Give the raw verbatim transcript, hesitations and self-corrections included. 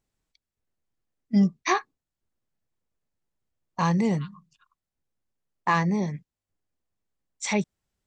진짜? 나는, 나는 잘